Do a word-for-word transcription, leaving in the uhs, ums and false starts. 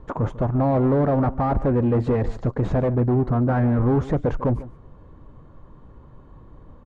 Costornò allora una parte dell'esercito che sarebbe dovuto andare in Russia per sconfiggere